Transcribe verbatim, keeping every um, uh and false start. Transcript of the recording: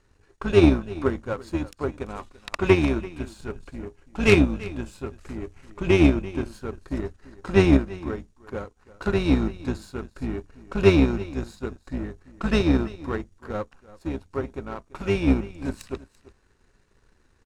Please break up. See, it's breaking up. Please disappear. Please disappear. Please disappear. Please break up. Please disappear. Please disappear. Please break up. See, it's breaking up. Please disappear.